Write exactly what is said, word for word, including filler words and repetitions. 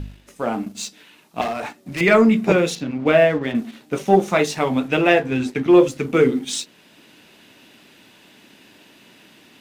France. Uh, the only person wearing the full face helmet, the leathers, the gloves, the boots,